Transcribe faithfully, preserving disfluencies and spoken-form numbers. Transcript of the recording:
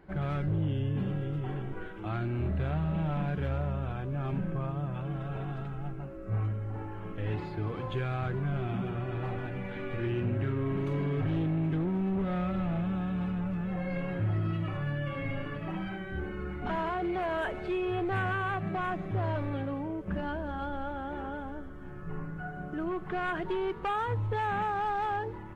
Kami antara nampak, esok jangan rindu-rinduan. Anak Cina pasang luka, luka dipasang